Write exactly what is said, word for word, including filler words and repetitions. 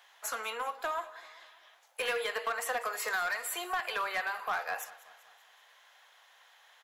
Un minuto y luego ya te pones el acondicionador encima y luego ya lo enjuagas.